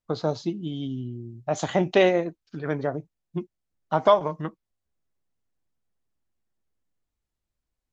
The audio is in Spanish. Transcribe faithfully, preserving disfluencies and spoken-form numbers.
cosas así, y a esa gente le vendría bien. A todos, ¿no?